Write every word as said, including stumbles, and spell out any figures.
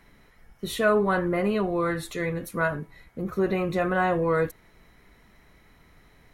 The show won many awards during its run, including Gemini Awards.